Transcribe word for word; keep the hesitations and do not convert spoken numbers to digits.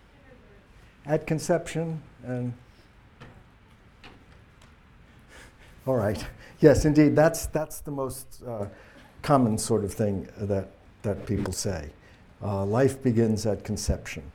At conception, and all right, yes, indeed, that's that's the most uh, common sort of thing that that people say. Uh, life begins at conception.